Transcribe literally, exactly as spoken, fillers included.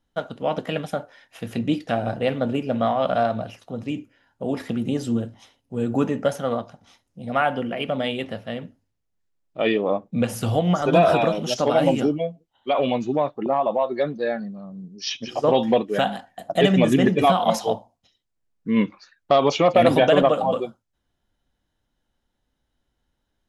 انا كنت بقعد اتكلم مثلا في, في البيك بتاع ريال مدريد لما أقعد- آه، مع اتلتيكو مدريد، اقول خيمينيز و- وجودت مثلا، يا جماعه دول لعيبه ميته، فاهم؟ ايوه اه. بس هم بس عندهم لا، خبرات مش برشلونه طبيعيه. منظومه، لا ومنظومه كلها على بعض جامده يعني، ما مش مش افراد بالظبط، برضو يعني. فانا اتلتيكو بالنسبه مدريد لي بتلعب الدفاع بمنظومه. اصعب. امم. فبرشلونه يعني فعلا خد بالك بيعتمد على ب... الحوار ده. ب...